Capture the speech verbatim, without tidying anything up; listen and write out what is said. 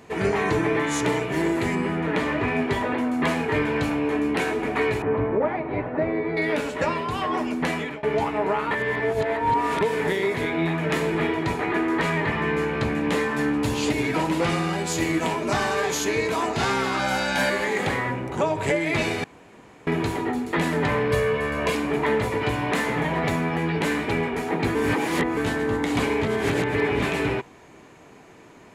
When your day is done, you don't want to rock again. She don't lie, she don't lie, she don't lie. Cocaine.